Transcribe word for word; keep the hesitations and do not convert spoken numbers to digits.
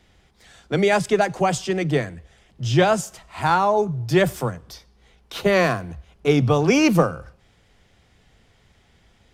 Let me ask you that question again. Just how different can a believer